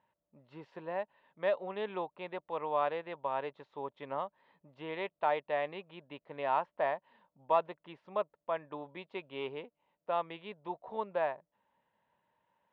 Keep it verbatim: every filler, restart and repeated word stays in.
जिसलै में उ'नें लोकें दे परोआरें दे बारे च सोचनां जेह्ड़े टाइटैनिक गी दिक्खने आस्तै बदकिस्मत पनडुब्बी च गे हे तां मिगी दुख होंदा ऐ।